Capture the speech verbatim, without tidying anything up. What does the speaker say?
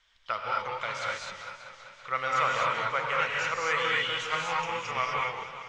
있다고 평가했습니다. 그러면서 양국 관계는 서로의 이익을 상호 존중하고